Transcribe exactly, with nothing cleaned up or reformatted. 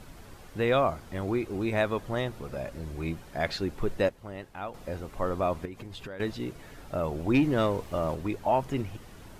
They are, and we, we have a plan for that, and we've actually put that plan out as a part of our vacant strategy. Uh, we know uh, we often